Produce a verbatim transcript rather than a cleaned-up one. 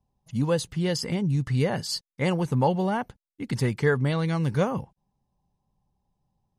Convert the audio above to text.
U S P S and U P S. And with the mobile app, you can take care of mailing on the go.